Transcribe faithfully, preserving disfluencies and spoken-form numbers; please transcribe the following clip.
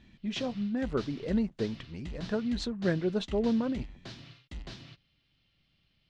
You shall never be anything to me until you surrender the stolen money."